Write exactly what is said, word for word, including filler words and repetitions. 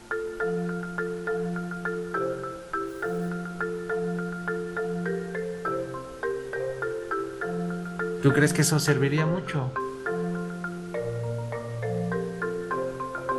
¿Tú crees que eso serviría mucho?